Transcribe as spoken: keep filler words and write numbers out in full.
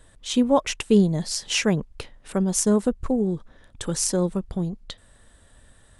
She watched Venus shrink from a silver pool to a silver point.